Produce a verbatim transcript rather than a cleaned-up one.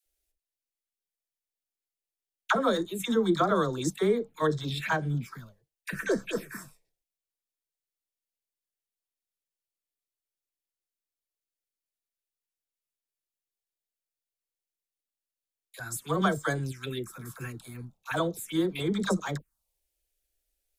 I don't know, it's either we got a release date or they just had a new trailer. Yes, one of my friends is really excited for that game. I don't see it, maybe because I